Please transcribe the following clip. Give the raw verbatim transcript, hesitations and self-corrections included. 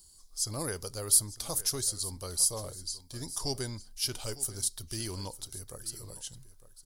scenario, but there are some tough choices on both sides. Do you think Corbyn should hope for this to be or not to be a Brexit election?